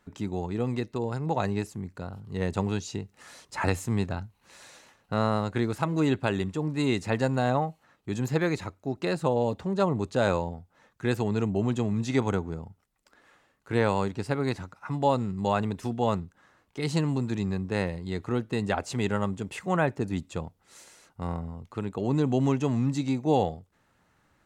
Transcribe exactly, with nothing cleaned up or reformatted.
느끼고 이런 게 또 행복 아니겠습니까? 예, 정순 씨 잘했습니다. 어, 그리고 삼구일팔 님 쫑디 잘 잤나요? 요즘 새벽에 자꾸 깨서 통잠을 못 자요. 그래서 오늘은 몸을 좀 움직여 보려고요. 그래요. 이렇게 새벽에 한 번 뭐 아니면 두 번 깨시는 분들이 있는데 예, 그럴 때 이제 아침에 일어나면 좀 피곤할 때도 있죠. 어, 그러니까 오늘 몸을 좀 움직이고